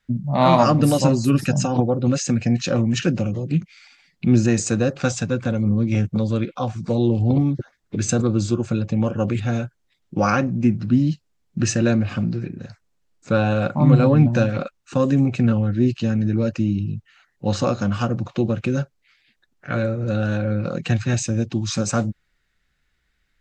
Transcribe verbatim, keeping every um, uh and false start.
اه بغض النظر بالظبط الظروف كانت بالظبط. صعبه برضه، بس ما كانتش قوي، مش للدرجه دي، مش زي السادات. فالسادات انا من وجهه نظري افضلهم بسبب الظروف التي مر بها وعدت بيه بسلام الحمد لله. الحمد فلو لله. انت فاضي ممكن اوريك يعني دلوقتي وثائق عن حرب اكتوبر كده، آه، كان فيها السادات وسعد